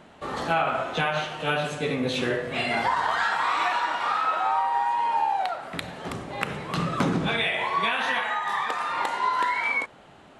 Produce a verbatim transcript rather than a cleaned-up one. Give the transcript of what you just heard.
Oh, Josh, Josh is getting the shirt right now. Okay, we got a shirt.